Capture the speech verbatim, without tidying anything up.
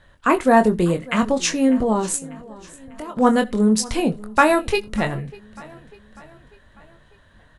I'd rather be an apple tree in blossom, that one that blooms pink by our pig pen.